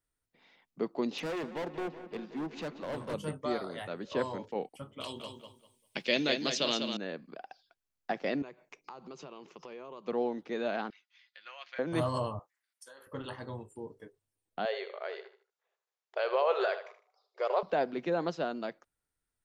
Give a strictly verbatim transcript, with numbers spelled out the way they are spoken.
بتكون شايف برضه الفيو بشكل افضل بكتير وانت بتشايف من فوق، بشكل اوضح، كأنك مثلا كأنك قاعد مثلا في طيارة درون كده يعني، اللي هو فاهمني، اه شايف كل حاجة من فوق كده. ايوه ايوه. طيب اقول لك، جربت قبل كده مثلا انك